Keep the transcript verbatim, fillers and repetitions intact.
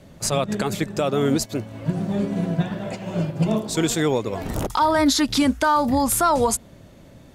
Сағат конфликтті адам емеспін. Сөйлесуге болады ғой. Ал әнші Кентал болса,